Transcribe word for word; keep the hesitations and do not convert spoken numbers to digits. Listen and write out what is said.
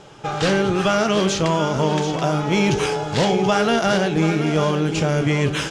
دلبر و شاه و امیر موبل علی الکبیر